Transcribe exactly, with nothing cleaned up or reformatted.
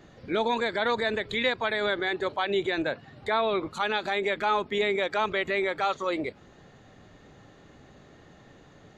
लोगों के घरों के अंदर कीड़े पड़े हुए हैं जो पानी के अंदर, क्या वो खाना खाएंगे, कहाँ पिएंगे, कहाँ बैठेंगे, कहाँ सोएंगे।